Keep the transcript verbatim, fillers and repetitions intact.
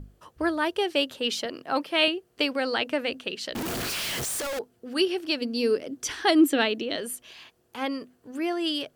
were like a vacation, okay? They were like a vacation. So we have given you tons of ideas. And really,